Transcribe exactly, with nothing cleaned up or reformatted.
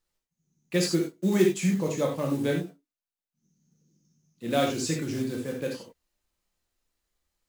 Qu'est-ce que, où es-tu quand tu apprends la nouvelle? Et là, je sais que je vais te faire peut-être